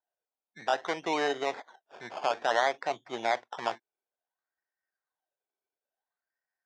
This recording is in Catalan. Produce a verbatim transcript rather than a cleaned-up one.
va conduir-los fins a acabar el campionat com a